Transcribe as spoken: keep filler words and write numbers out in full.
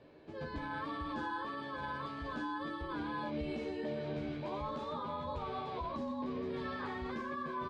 love you all night.